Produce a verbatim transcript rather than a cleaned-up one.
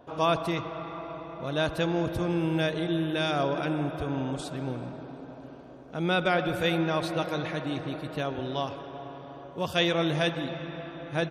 قاته ولا تموتن إلا وأنتم مسلمون. أما بعد، فإن أصدق الحديث كتاب الله، وخير الهدي هدي